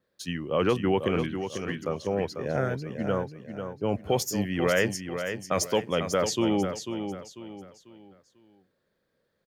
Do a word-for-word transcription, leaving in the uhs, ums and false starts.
see you. I'll just be walking on the walking streets and someone will say, yeah, I know you now, you know, you're on Post T V, right? And stuff like that. So, so, so, so.